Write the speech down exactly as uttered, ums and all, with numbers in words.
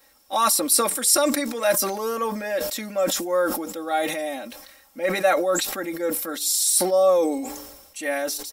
Awesome. So for some people, that's a little bit too much work with the right hand. Maybe that works pretty good for slow jazz.